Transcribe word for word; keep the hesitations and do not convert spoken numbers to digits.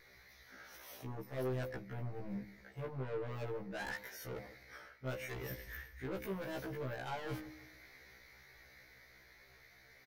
You will probably have to bring them, him or one of them back, so I'm not sure yet. If you're looking what happened to my eye,